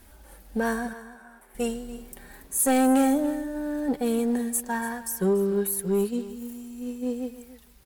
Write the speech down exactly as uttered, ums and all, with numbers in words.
My feet singing in this life so sweet.